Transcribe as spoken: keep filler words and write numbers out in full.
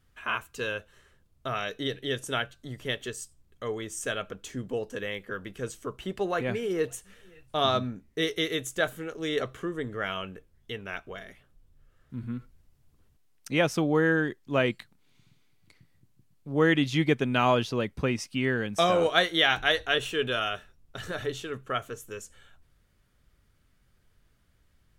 have to, uh, it, it's not, you can't just always set up a two bolted anchor, because for people like yeah. me, it's, um, mm-hmm. it, it's definitely a proving ground in that way. Mm-hmm. Yeah. So where, like, where did you get the knowledge to like place gear and stuff? Oh, I, yeah, I, I should, uh, I should have prefaced this.